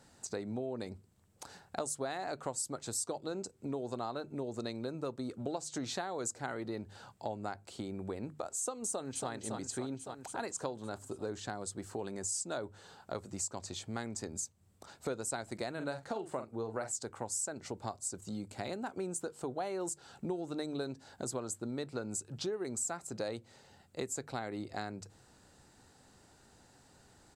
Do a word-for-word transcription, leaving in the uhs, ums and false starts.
today morning. Elsewhere, across much of Scotland, Northern Ireland, Northern England, there'll be blustery showers carried in on that keen wind, but some sunshine, sunshine in between, sun, sun, sun, and it's cold enough that those showers will be falling as snow over the Scottish mountains. Further south again, and a cold front will rest across central parts of the U K, and that means that for Wales, Northern England, as well as the Midlands, during Saturday, it's a cloudy and